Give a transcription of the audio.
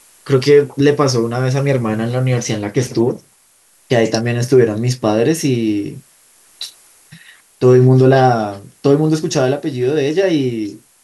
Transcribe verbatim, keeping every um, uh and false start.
Creo que le pasó una vez a mi hermana en la universidad en la que estuvo, que ahí también estuvieron mis padres y todo el mundo la, todo el mundo escuchaba el apellido de ella y